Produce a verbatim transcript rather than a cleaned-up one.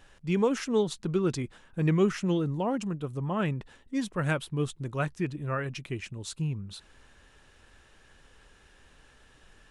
The emotional stability and emotional enlargement of the mind is perhaps most neglected in our educational schemes.